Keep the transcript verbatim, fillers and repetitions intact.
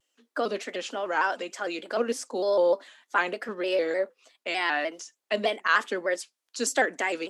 go the traditional route. They tell you to go to school, find a career, and and then afterwards just start diving